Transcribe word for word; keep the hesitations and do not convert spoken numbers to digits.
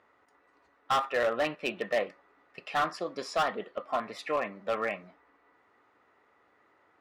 After a lengthy debate, the council decided upon destroying the ring.